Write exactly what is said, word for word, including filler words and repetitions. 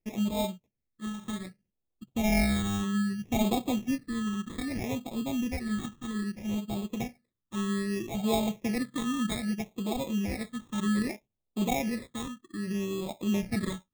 الأمراض. فده تجديد الامتحان الأول تقريبا بدأ من أصل الامتحانات. بعد كده هو الاختبار الثاني ده بيبقى اختبار المعرفة الحرية، وده بيحصل للخبرة